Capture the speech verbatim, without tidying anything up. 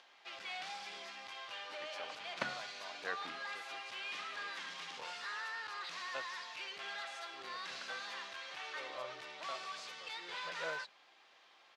Therapy. That's really, I think, so, um, uh, guys.